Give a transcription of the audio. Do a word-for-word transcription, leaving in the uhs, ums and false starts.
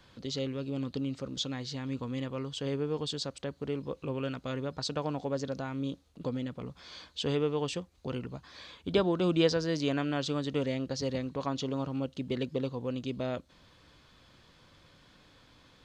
অতি চাইল বা কিবা নতুন ইনফৰমেশ্যন আহিছে আমি গমেই নাপালোঁ চ' সেইবাবে কৈছোঁ ছাবস্ক্ৰাইব কৰি ল'বলৈ নাপাহৰিবা পাছত আকৌ নক'বা যে দাদা আমি গমেই নাপালোঁ চ' সেইবাবে কৈছোঁ কৰি ল'বা এতিয়া বহুতে সুধি আছে যে জি এন এম নাৰ্ছিঙৰ যিটো ৰেংক আছে ৰেংকটো কাউন্সেলিঙৰ সময়ত কি বেলেগ বেলেগ হ'ব নেকি বা